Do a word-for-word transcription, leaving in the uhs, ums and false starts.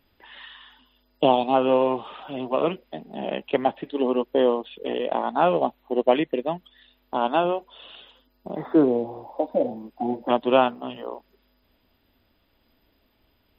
Ha ganado el jugador eh, que más títulos europeos eh, ha ganado, más Europa League, perdón, ha ganado. Es un natural, ¿no? Yo